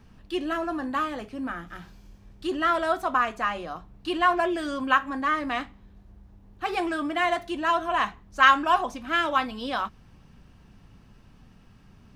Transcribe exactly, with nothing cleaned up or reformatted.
กินเหล้าแล้วมันได้อะไรขึ้นมาอะกินเหล้าแล้วสบายใจเหรอกินเหล้าแล้วลืมรักมันได้ไหมถ้ายังลืมไม่ได้แล้วกินเหล้าเท่าไหร่สามร้อยหกสิบห้าวันอย่างนี้เหรอ